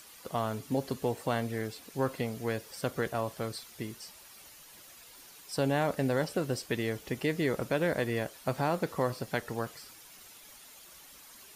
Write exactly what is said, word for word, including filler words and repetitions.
on multiple flangers working with separate L F O beats. So now in the rest of this video to give you a better idea of how the chorus effect works.